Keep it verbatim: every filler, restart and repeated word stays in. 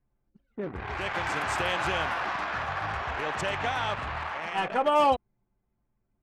Dickinson stands in. He'll take off. And... Yeah, come on.